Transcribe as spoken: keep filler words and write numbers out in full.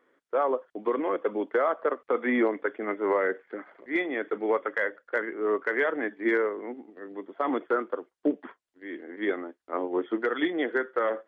зала. У Брно это был театр, Тады он так и называется. В Вене это была такая кавярня, где ну, как бы самый центр, пуп Вены. А вот у Берлине это